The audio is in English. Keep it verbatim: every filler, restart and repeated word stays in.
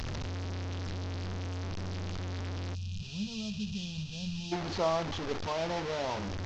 The winner of the game then moves on to the final round.